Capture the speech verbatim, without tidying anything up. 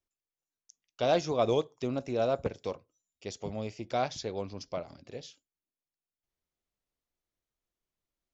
Cada jugador té una tirada per torn, que es pot modificar segons uns paràmetres.